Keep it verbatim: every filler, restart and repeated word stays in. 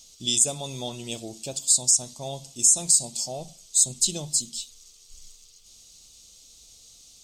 Les amendements numéros quatre cent cinquante et cinq cent trente sont identiques.